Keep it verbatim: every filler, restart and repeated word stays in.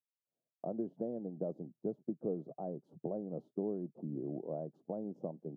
Understanding doesn't, just because I explain a story to you or I explain something